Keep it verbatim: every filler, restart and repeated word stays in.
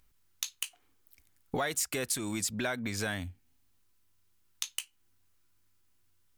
White kettle with black design.